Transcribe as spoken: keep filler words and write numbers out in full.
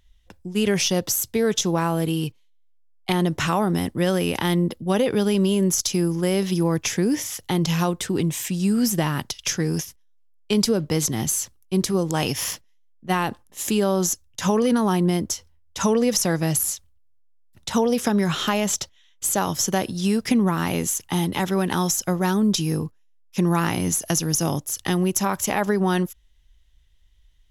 leadership, spirituality, and empowerment, really, and what it really means to live your truth and how to infuse that truth into a business, into a life that feels totally in alignment, totally of service, totally from your highest self, so that you can rise and everyone else around you can rise as a result. And we talk to everyone